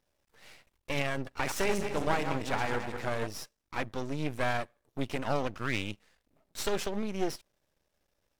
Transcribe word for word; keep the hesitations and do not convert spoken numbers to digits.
And I say the widening gyre because I believe that we can all agree social media is